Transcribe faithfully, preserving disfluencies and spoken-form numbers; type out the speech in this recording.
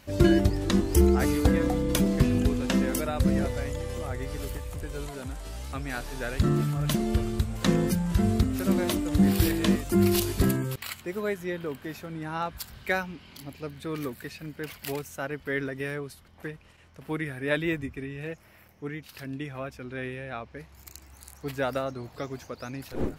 आगे के लोकेशन बहुत अच्छे है, अगर आप यहाँ पे आएंगे तो आगे के लोकेशन पे जरूर जाना। हम यहाँ से जा रहे हैं क्योंकि हमारा चलो गाइस तो मिलते हैं। देखो गाइस ये लोकेशन यहाँ का मतलब जो लोकेशन पे बहुत सारे पेड़ लगे हैं उस पे तो पूरी हरियाली दिख रही है, पूरी ठंडी हवा चल रही है यहाँ पे, कुछ ज़्यादा धूप का कुछ पता नहीं चल रहा।